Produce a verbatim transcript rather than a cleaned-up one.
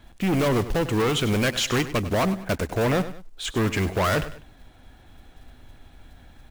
Do you know the poulterers in the next street but one, at the corner? Scrooge inquired.